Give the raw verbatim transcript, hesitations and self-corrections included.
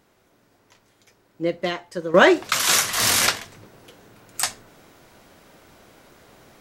knit back to the right,